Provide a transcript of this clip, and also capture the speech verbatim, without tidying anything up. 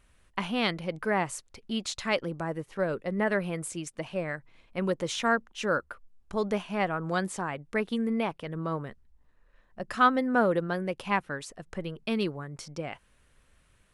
A hand had grasped each tightly by the throat, another hand seized the hair, and with a sharp jerk pulled the head on one side, breaking the neck in a moment. A common mode among the Kaffirs of putting anyone to death.